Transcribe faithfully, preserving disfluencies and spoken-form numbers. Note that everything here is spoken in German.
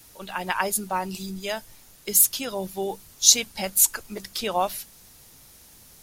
und eine Eisenbahnlinie ist Kirowo–Tschepezk mit Kirow.